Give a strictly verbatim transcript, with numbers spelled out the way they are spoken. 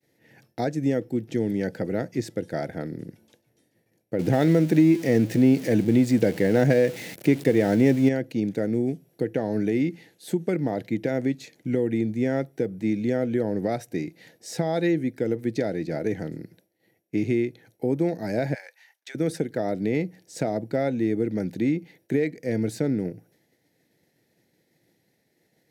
ਅੱਜ ਦੀਆਂ ਕੁਝ ਚੋਣਵੀਆਂ ਖਬਰਾਂ ਇਸ ਪ੍ਰਕਾਰ ਹਨ। ਪ੍ਰਧਾਨ ਮੰਤਰੀ ਐਂਥਨੀ ਐਲਬਨੀਜ਼ੀ ਦਾ ਕਹਿਣਾ ਹੈ ਕਿ ਕਰਿਆਨੇ ਦੀਆਂ ਕੀਮਤਾਂ ਨੂੰ ਘਟਾਉਣ ਲਈ ਸੁਪਰ ਮਾਰਕੀਟਾਂ ਵਿੱਚ ਲੋੜੀਂਦੀਆਂ ਤਬਦੀਲੀਆਂ ਲਿਆਉਣ ਵਾਸਤੇ ਸਾਰੇ ਵਿਕਲਪ ਵਿਚਾਰੇ ਜਾ ਰਹੇ ਹਨ। ਇਹ ਉਦੋਂ ਆਇਆ ਹੈ ਜਦੋਂ ਸਰਕਾਰ ਨੇ ਸਾਬਕਾ ਲੇਬਰ ਮੰਤਰੀ ਕ੍ਰੇਗ ਐਮਰਸਨ ਨੂੰ